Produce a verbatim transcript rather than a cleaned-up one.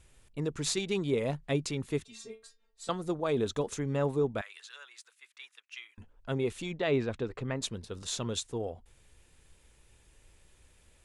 In the preceding year, eighteen fifty-six, some of the whalers got through Melville Bay as early as the fifteenth of June, only a few days after the commencement of the summer's thaw.